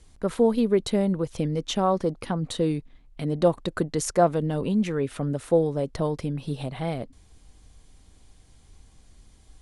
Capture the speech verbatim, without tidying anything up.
Before he returned with him, the child had come to, and the doctor could discover no injury from the fall they told him he had had.